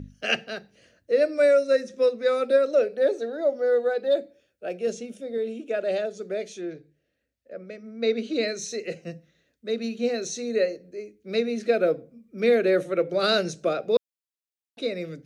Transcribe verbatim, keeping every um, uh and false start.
Them mirrors ain't supposed to be on there. Look, there's the real mirror right there. I guess he figured he got to have some extra. Maybe he can't see. Maybe he can't see that. Maybe he's got a mirror there for the blind spot. Boy, I can't even.